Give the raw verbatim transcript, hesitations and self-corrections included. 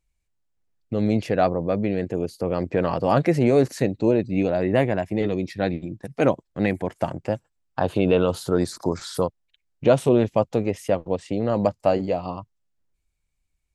non vincerà probabilmente questo campionato, anche se io ho il sentore, ti dico la verità, che alla fine lo vincerà l'Inter, però non è importante, eh, ai fini del nostro discorso. Già solo il fatto che sia così una battaglia